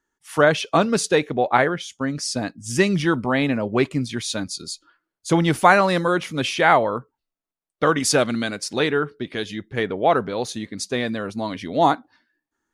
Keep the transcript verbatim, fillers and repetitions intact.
fresh, unmistakable Irish Spring scent zings your brain and awakens your senses. So when you finally emerge from the shower thirty-seven minutes later, because you pay the water bill so you can stay in there as long as you want,